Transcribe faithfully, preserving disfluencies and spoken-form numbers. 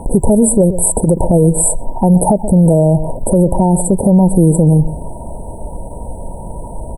He put his lips to the place and kept them there till the plaster came off easily.